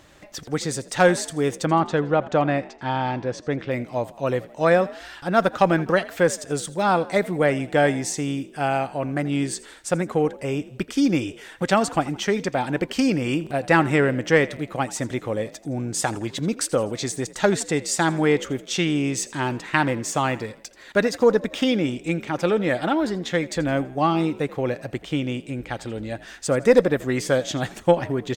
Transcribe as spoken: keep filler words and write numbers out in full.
which is a toast with tomato rubbed on it and a sprinkling of olive oil. Another common breakfast as well. Everywhere you go, you see uh, on menus something called a bikini, which I was quite intrigued about. And a bikini, uh, down here in Madrid, we quite simply call it un sándwich mixto, which is this toasted sandwich with cheese and ham inside it. But it's called a bikini in Catalonia, and I was intrigued to know why they call it a bikini in Catalonia. So I did a bit of research, and I thought I would just